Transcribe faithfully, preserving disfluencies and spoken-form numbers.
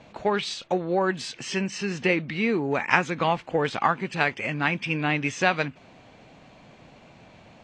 course awards since his debut as a golf course architect in nineteen ninety-seven.